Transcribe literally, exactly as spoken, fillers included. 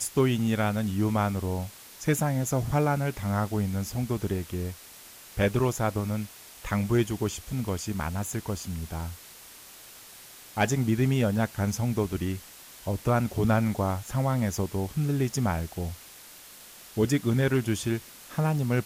그리스도인이라는 이유만으로 세상에서 환난을 당하고 있는 성도들에게 베드로 사도는 당부해주고 싶은 것이 많았을 것입니다. 아직 믿음이 연약한 성도들이 어떠한 고난과 상황에서도 흔들리지 말고 오직 은혜를 주실 하나님을